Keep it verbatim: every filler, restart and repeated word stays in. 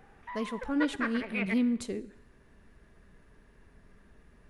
They shall punish me and him too.